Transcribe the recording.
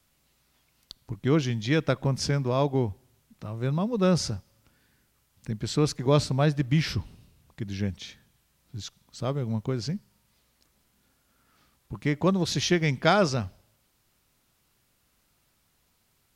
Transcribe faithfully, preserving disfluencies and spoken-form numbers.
Porque hoje em dia está acontecendo algo, está havendo uma mudança. Tem pessoas que gostam mais de bicho que de gente. Vocês sabem alguma coisa assim? Porque quando você chega em casa,